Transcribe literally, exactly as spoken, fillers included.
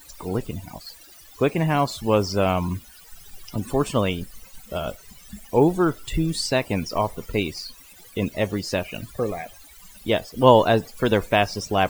Glickenhaus. Glickenhaus was, um, unfortunately, uh, over two seconds off the pace in every session. Per lap. Yes. Well, as for their fastest lap